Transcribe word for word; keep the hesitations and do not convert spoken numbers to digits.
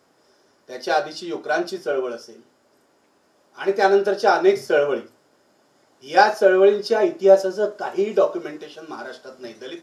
त्याच्या आधीची युक्रांची चळवळ असेल आणि त्यानंतरच्या अनेक चळवळी, या चळवळींच्या इतिहासाचं काही डॉक्युमेंटेशन महाराष्ट्रात नाही. दलित